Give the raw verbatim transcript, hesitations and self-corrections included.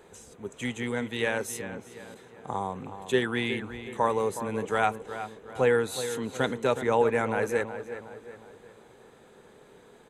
with Juju, M V S, and um, Jay Reed, Carlos, and in the draft, players from Trent McDuffie all the way down to Isaiah.